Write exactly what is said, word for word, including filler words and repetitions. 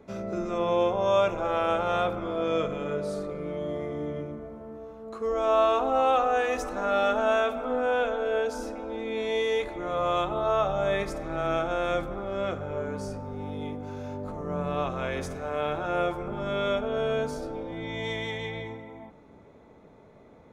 Lord, have mercy. Christ, have mercy. Christ, have mercy. Christ, have mercy.